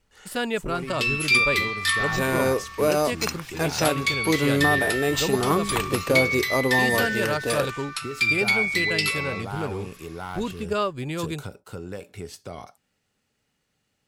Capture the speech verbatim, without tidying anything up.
ఈశాన్య ప్రాంత అభివృద్ధిపై ఈశాన్య రాష్ట్రాలకు కేంద్రం కేటాయించిన నిధులను పూర్తిగా వినియోగించ